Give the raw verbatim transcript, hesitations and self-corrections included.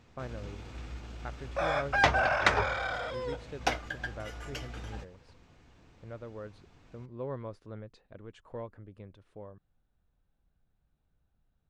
Finally, after two hours of walking, we reached a depth of about three hundred meters. In other words, the lowermost limit at which coral can begin to form.